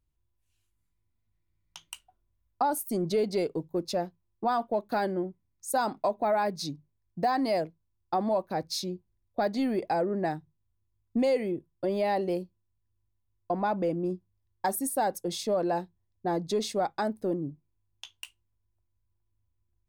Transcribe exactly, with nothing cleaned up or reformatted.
Austin J J Okocha, Nwankwo Kanu, Sam Okwaraji, Daniel Amokachi, Kwadiri Haruna, Mary Onyale Omagbemi, Asisat Oshoala na Joshua Anthony.